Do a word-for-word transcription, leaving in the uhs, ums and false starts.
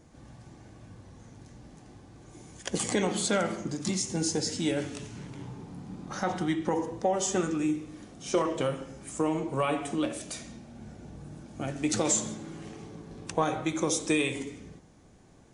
As you can observe, the distances here have to be proportionately shorter from right to left, right? Because why? Because the